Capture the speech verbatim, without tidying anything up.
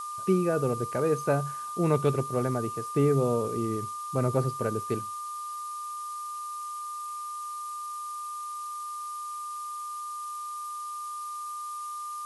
fatiga, dolor de cabeza, uno que otro problema digestivo y, bueno, cosas por el estilo.